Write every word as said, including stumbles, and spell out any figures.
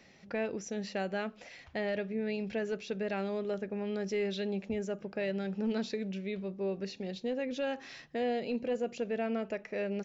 U sąsiada. E, robimy imprezę przebieraną, dlatego mam nadzieję, że nikt nie zapuka jednak do naszych drzwi, bo byłoby śmiesznie. Także e, impreza przebierana tak e, na